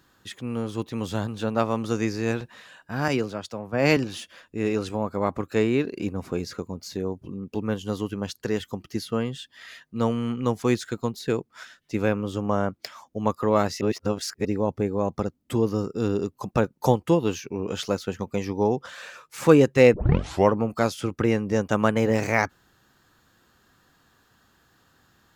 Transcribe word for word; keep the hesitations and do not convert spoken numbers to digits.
Diz que nos últimos anos andávamos a dizer: "Ah, eles já estão velhos, e eles vão acabar por cair", e não foi isso que aconteceu, pelo pelo menos nas últimas três competições, não não foi isso que aconteceu. Tivemos uma uma Croácia e Bósnia Herzegovina igual para igual para toda, eh, com para com todas o as seleções com quem jogou. Foi até de forma um bocado surpreendente a maneira rápida